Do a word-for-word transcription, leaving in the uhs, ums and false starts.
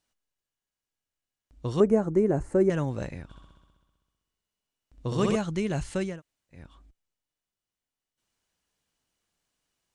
Regardez la feuille à l'envers. Regardez la feuille à l'envers.